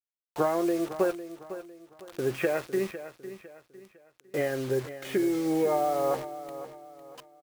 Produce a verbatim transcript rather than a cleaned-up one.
grounding clip to the chassis, and the two uh,